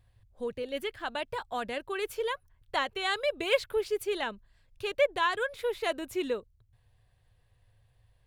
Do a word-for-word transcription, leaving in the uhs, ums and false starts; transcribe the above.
হোটেলে যে খাবারটা অর্ডার করেছিলাম তাতে আমি বেশ খুশি ছিলাম। খেতে দারুণ সুস্বাদু ছিল।